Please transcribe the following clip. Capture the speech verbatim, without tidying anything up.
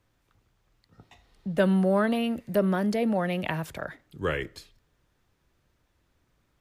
The morning, the Monday morning after. Right.